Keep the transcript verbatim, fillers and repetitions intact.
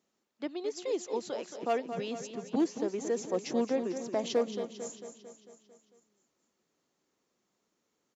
The ministry is also exploring ways to boost services for children with special needs.